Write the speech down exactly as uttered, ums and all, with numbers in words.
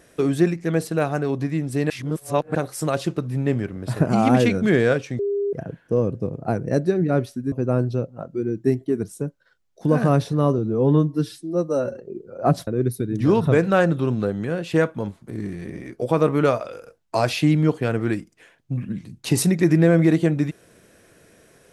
Özellikle mesela hani o dediğin Zeynep Sağlık şarkısını açıp da dinlemiyorum mesela. İlgimi Aynen. çekmiyor ya çünkü. Yani doğru doğru. Aynen. Ya diyorum ya işte dedim anca böyle denk gelirse kulak Heh. aşina oluyor. Onun dışında da aç yani öyle söyleyeyim yani Yo abi. ben de aynı durumdayım ya. Şey yapmam. Ee, o kadar böyle a- aşığım yok yani böyle kesinlikle dinlemem gereken dediğim